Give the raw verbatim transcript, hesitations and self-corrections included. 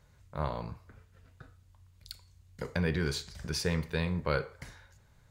Um, and they do this the same thing, but